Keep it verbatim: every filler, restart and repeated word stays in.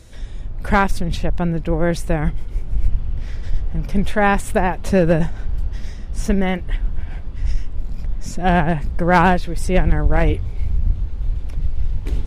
craftsmanship on the doors there. And contrast that to the cement uh, garage we see on our right.